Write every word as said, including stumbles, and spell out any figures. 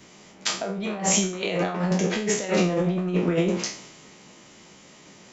a really messy way and I wanted to fix that in a really neat way.